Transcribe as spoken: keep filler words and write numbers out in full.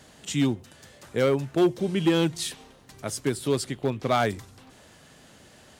tio. É um pouco humilhante as pessoas que contraem